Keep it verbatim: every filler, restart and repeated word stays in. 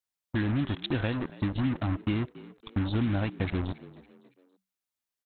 Le nom de Sirel désigne un gué, une zone marécageuse.